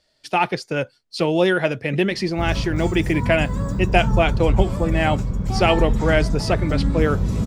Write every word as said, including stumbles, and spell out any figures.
stock us to Soler had the pandemic season last year. Nobody could kind of hit that plateau, and hopefully now Salvador Perez, the second best player